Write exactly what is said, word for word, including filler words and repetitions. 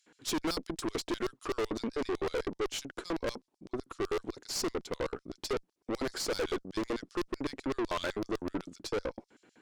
It should not be twisted or curled in any way, but should come up with a curve like a scimitar, the tip, when excited, being in a perpendicular line with the root of the tail.